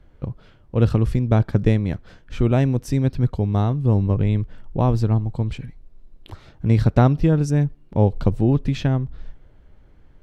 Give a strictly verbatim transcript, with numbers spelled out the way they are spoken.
או לחלופין באקדמיה, שאולי מוצאים את מקומם ואומרים, וואו, זה לא המקום שלי. אני חתמתי על זה, או קבעו אותי שם,